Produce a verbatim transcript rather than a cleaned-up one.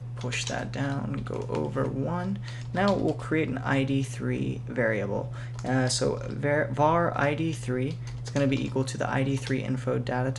push that down, go over one. Now we'll create an I D three variable. Uh, so var I D three, it's going to be equal to the I D three info data